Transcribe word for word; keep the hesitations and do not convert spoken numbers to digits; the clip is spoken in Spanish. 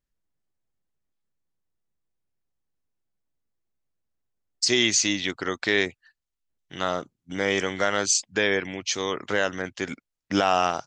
Sí, sí, yo creo que nada, me dieron ganas de ver mucho realmente la